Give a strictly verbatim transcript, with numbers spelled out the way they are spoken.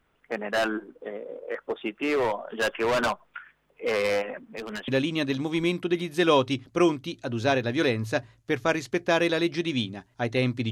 general eh, es positivo, già che bueno, eh, è una... La linea del movimento degli zeloti, pronti ad usare la violenza per far rispettare la legge divina. Ai tempi di